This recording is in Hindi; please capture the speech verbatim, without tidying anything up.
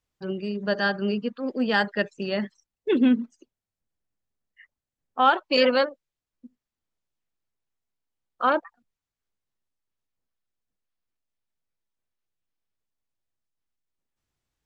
दूंगी, बता दूंगी कि तू याद करती है। और फेयरवेल। और